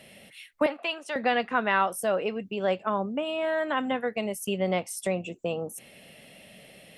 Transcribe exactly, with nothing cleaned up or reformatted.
when things are going to come out. So it would be like, oh man, I'm never going to see the next Stranger Things.